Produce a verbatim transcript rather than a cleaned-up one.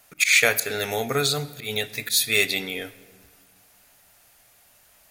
тщательным образом приняты к сведению.